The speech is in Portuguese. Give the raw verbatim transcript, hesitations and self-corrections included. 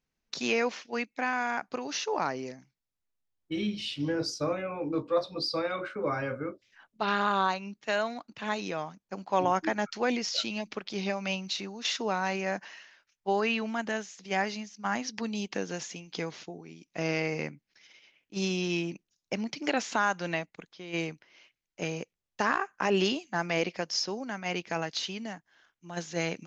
que eu fui para o Ushuaia. Ixi, meu sonho, meu próximo sonho é o Ushuaia, viu? Bah, então tá aí, ó. Então coloca na tua listinha, porque realmente o Ushuaia foi uma das viagens mais bonitas assim que eu fui. É, e é muito engraçado, né? Porque é, tá ali na América do Sul, na América Latina, mas é